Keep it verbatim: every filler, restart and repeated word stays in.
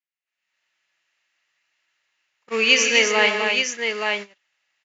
Круизный лайнер.